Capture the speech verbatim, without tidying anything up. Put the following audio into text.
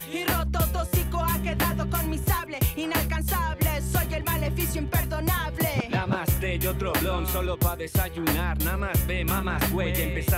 Y roto tóxico ha quedado con mi sable inalcanzable, soy el maleficio imperdonable. Namaste y otro blon solo pa' desayunar. Nada más ve, mamás, güey, empezar